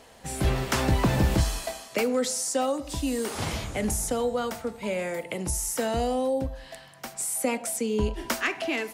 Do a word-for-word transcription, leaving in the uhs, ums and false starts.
They were so cute and so well prepared and so sexy. I can't